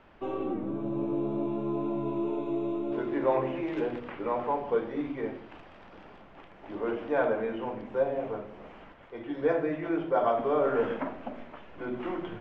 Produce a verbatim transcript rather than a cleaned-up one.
Cet évangile de l'enfant prodigue qui revient à la maison du Père est une merveilleuse parabole de toute